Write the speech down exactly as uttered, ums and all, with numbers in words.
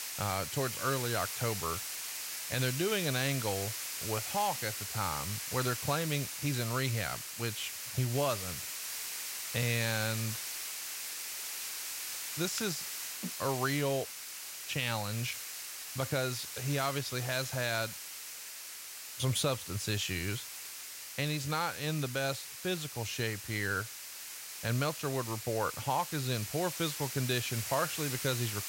uh, towards early October. And they're doing an angle with Hawk at the time where they're claiming he's in rehab, which he wasn't. And this is a real challenge because he obviously has had some substance issues and he's not in the best physical shape here. And Meltzer would report Hawk is in poor physical condition, partially because he's